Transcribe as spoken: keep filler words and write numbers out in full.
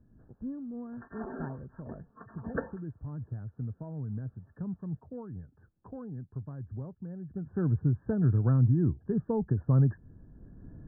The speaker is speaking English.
Do more with Viator. Support for this podcast and the following message come from Corient. Corient provides wealth management services centered around you. They focus on ex-